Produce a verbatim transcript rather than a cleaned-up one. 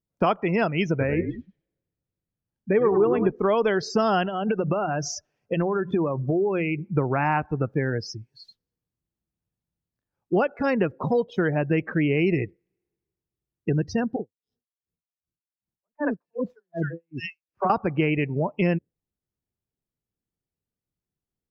Talk to him. He's of age. They were willing to throw their son under the bus in order to avoid the wrath of the Pharisees. What kind of culture had they created in the temple? What kind of culture had they propagated in